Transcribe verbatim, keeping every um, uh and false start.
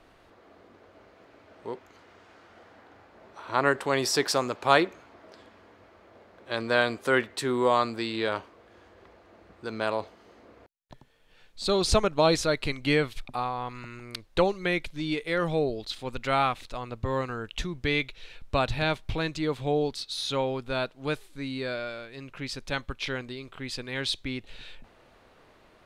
Whoop. one twenty-six on the pipe, and then thirty-two on the uh, the metal. So some advice I can give, um, don't make the air holes for the draft on the burner too big, but have plenty of holes so that with the uh, increase in temperature and the increase in airspeed,